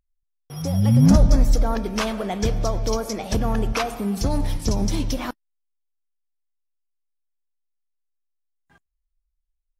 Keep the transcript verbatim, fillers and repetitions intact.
Like a coat when I sit on demand, when I live outdoors and I hit on the gas and zoom, zoom, get out.